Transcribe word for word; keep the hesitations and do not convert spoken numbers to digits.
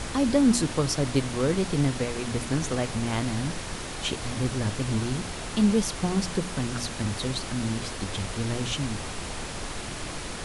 I don't suppose I did word it in a very business-like manner, she added laughingly, in response to Frank Spencer's amused ejaculation.